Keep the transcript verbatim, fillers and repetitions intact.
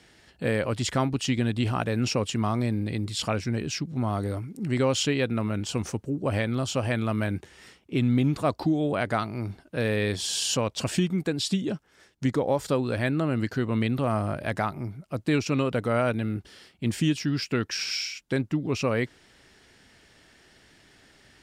Og discountbutikkerne, de har et andet sortiment end, end de traditionelle supermarkeder. Vi kan også se, at når man som forbruger handler, så handler man en mindre kurv ad gangen. Så trafikken, den stiger. Vi går oftere ud og handler, men vi køber mindre ad gangen. Og det er jo sådan noget, der gør, at en fireogtyve styks, den duer så ikke.